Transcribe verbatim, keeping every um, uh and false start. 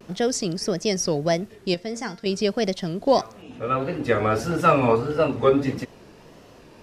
周行所见所闻，也分享推介会的成果。我跟你讲了，事实上哦，事实上关键。